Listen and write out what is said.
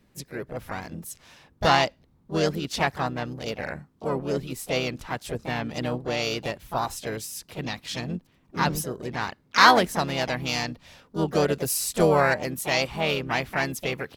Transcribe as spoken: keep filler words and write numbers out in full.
group of friends, but will he check on them later, or will he stay in touch with them in a way that fosters connection? Absolutely not. Alex, on the other hand, will go to the store and say, hey, my friend's favorite